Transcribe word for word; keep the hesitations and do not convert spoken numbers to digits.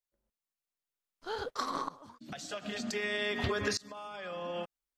I suck his dick with a smile.